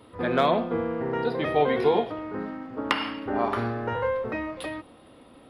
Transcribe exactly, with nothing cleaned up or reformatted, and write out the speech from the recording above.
And now, just before we go, ah,